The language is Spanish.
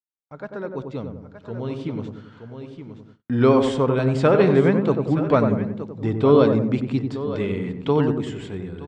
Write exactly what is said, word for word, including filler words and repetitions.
Acá está la cuestión, como dijimos, como dijimos, los organizadores del evento culpan de todo al Limp Bizkit, de todo lo que sucedió.